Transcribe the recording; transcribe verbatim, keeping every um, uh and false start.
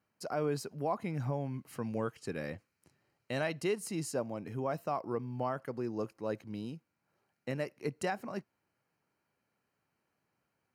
I was walking home from work today, and I did see someone who I thought remarkably looked like me, and it, it definitely